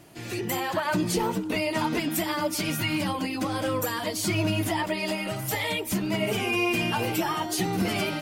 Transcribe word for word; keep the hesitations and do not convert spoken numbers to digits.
Now I'm jumping up and down, she's the only one around, and she means every little thing to me. I've got your pick.